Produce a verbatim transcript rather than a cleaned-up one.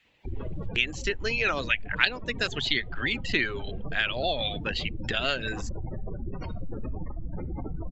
instantly, and I was like, I don't think that's what she agreed to at all, but she does.